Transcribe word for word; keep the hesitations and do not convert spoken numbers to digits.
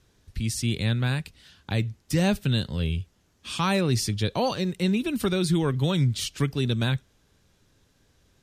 P C and Mac, I definitely highly suggest. Oh, and, and even for those who are going strictly to Mac